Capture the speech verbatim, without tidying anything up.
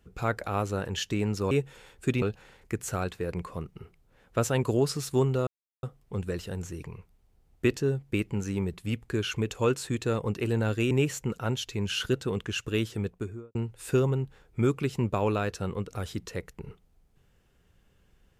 Park Asa entstehen soll, für die gezahlt werden konnten. Was ein großes Wunder und welch ein Segen. Bitte beten Sie mit Wiebke Schmidt-Holzhüter und Elena Reh. Nächsten anstehen Schritte und Gespräche mit Behörden, Firmen, möglichen Bauleitern und Architekten.